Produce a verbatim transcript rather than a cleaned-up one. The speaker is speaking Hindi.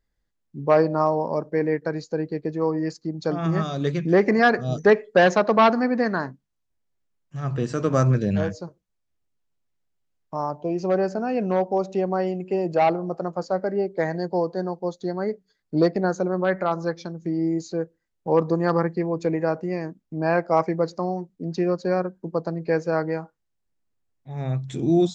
बाय नाउ और पे लेटर, इस तरीके के जो ये स्कीम हाँ चलती है। हाँ, लेकिन लेकिन यार आ, देख, पैसा तो बाद में भी देना है। हाँ, पैसा तो बाद में देना है। पैसा, हाँ तो इस वजह से ना ये नो कॉस्ट ईएमआई इनके जाल में मत ना फंसा कर, ये कहने को होते हैं नो कॉस्ट ईएमआई, लेकिन असल में भाई ट्रांजैक्शन फीस और दुनिया भर की वो चली जाती है। मैं काफी बचता हूँ इन चीजों से यार, तू पता नहीं कैसे आ गया। हाँ, तो उस